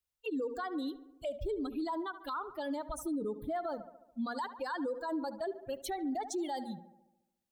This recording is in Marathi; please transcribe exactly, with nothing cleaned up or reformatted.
की लोकांनी तेथील महिलांना काम करण्यापासून रोखल्यावर मला त्या लोकांबद्दल प्रचंड चीड आली.